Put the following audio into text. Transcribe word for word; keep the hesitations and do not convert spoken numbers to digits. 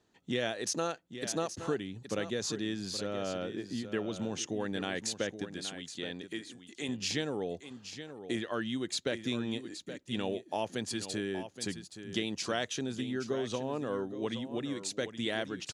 Yeah, it's not yeah, it's not it's pretty, not, but, not I guess pretty, it is, uh, it is uh, there was more scoring than I expected this weekend. It, in general, in general are you expecting, are you, expecting you know, offenses, you know, to, offenses to, to gain traction as the year goes on, or what do you what do you expect the average